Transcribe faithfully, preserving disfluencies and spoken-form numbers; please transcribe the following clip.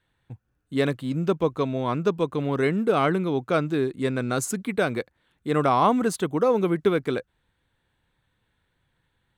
எனக்கு இந்தப் பக்கமும் அந்தப் பக்கமும் ரெண்டு ஆளுங்க உக்காந்து என்ன நசுக்கிட்டாங்க, என்னோட ஆர்ம்ரெஸ்ட்ட கூட அவங்க விட்டு வைக்கல.